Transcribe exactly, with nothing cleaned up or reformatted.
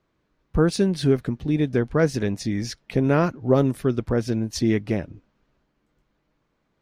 Persons who have completed their presidencies cannot run for the presidency again.